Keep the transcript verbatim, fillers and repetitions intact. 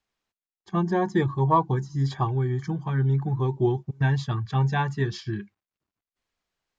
张家界荷花国际机场位于中华人民共和国湖南省张家界市。